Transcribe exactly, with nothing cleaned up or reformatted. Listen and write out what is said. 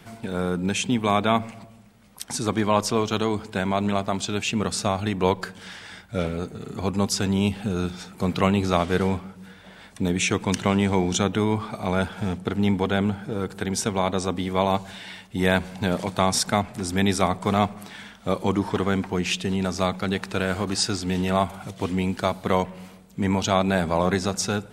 Dnešní vláda se zabývala celou řadou témat, měla tam především rozsáhlý blok hodnocení kontrolních závěrů Nejvyššího kontrolního úřadu, ale prvním bodem, kterým se vláda zabývala, je otázka změny zákona o důchodovém pojištění, na základě kterého by se změnila podmínka pro mimořádné valorizace.